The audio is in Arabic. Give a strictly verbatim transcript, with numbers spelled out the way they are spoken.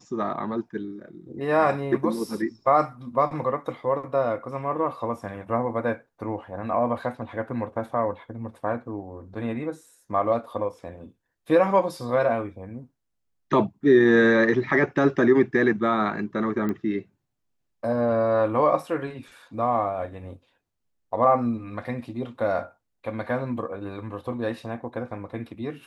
عملت ال... ال... يعني حسيت النقطة بص، دي؟ بعد بعد ما جربت الحوار ده كذا مرة خلاص، يعني الرهبة بدأت تروح. يعني أنا أه بخاف من الحاجات المرتفعة والحاجات المرتفعات والدنيا دي، بس مع الوقت خلاص يعني في رهبة بس صغيرة أوي، فاهمني؟ طب آه، الحاجة التالتة، اليوم التالت بقى انت ناوي تعمل فيه ايه؟ آه اللي هو قصر الريف ده، يعني عبارة عن مكان كبير. ك... كان مكان الإمبر- الإمبراطور بيعيش هناك وكده، كان مكان كبير.